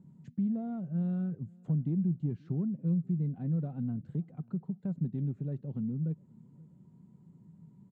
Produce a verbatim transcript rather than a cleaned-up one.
Spieler, äh, von dem du dir schon irgendwie den ein oder anderen Trick abgeguckt hast, mit dem du vielleicht auch in Nürnberg